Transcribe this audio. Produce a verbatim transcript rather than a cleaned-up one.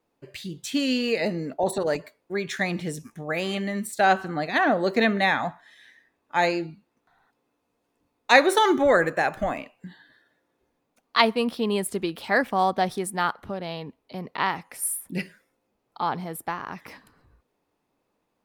P T and also like retrained his brain and stuff. And like, I don't know, look at him now. I, I was on board at that point. I think he needs to be careful that he's not putting an X on his back.